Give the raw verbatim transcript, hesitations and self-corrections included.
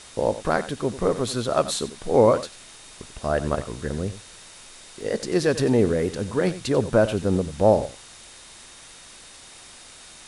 For practical purposes of support, replied Michael grimly. It is at any rate a great deal better than the ball.